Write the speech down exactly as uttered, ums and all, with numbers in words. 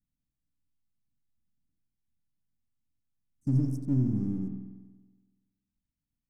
Você já assistiu